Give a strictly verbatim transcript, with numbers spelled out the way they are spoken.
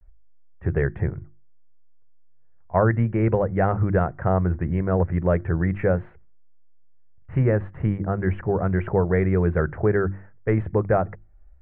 to their tune. r d gable at yahoo dot com is the email if you'd like to reach us. T S T underscore underscore radio is our Twitter. Facebook dot com